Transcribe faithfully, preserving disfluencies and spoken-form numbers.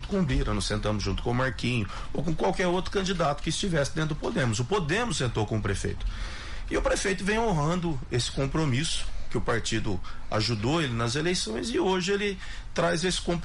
com o Bira, nós sentamos junto com o Marquinho, ou com qualquer outro candidato que estivesse dentro do Podemos. O Podemos sentou com o prefeito. E o prefeito vem honrando esse compromisso, que o partido ajudou ele nas eleições, e hoje ele traz esse compromisso